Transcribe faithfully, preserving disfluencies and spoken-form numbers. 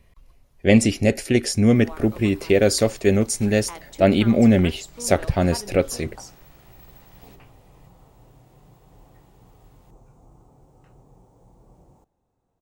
Wenn sich Netflix nur mit proprietärer Software nutzen lässt, dann eben ohne mich, sagt Hannes trotzig.